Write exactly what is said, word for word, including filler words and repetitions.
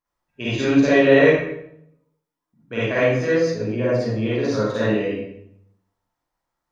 Itzultzaileek bekaitzez begiratzen diete sortzaileei.